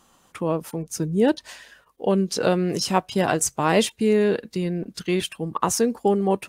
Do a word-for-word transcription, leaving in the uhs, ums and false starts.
funktioniert. Und ähm, ich habe hier als Beispiel den Drehstrom-Asynchron-Motor